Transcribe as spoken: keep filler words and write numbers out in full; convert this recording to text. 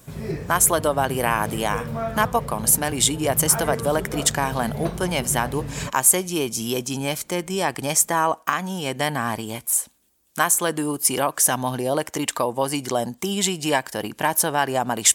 Nasledovali rádiá. Napokon smeli Židia cestovať v električkách len úplne vzadu a sedieť jedine vtedy, ak nestál ani jeden áriec. Nasledujúci rok sa mohli električkou voziť len tí Židia, ktorí pracovali a mali